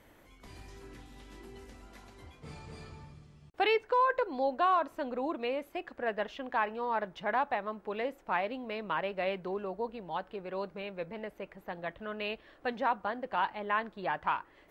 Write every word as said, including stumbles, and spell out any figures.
फरीदकोट, मोगा और संगरूर में सिख प्रदर्शनकारियों और झड़प एवं पुलिस फायरिंग में मारे गए दो लोगों की मौत के विरोध में विभिन्न सिख संगठनों ने पंजाब बंद का ऐलान किया था।